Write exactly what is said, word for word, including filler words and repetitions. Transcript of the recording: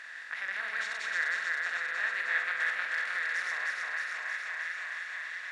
I have no wish to return, but I would gladly bear one thing.